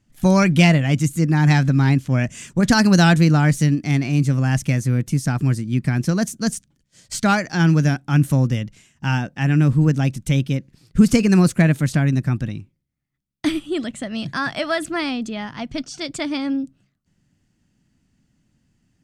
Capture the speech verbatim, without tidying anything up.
Forget it. I just did not have the mind for it. We're talking with Audrey Larson and Angel Velasquez, who are two sophomores at UConn. So let's let's start on with uh, Unfolded. Uh, I don't know who would like to take it. Who's taking the most credit for starting the company? He looks at me. Uh, it was my idea. I pitched it to him